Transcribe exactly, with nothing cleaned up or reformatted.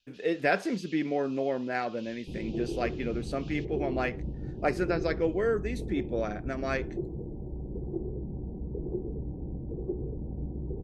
it, that seems to be more norm now than anything. Just like, you know, there's some people who I'm like, like sometimes I go, where are these people at? And I'm like,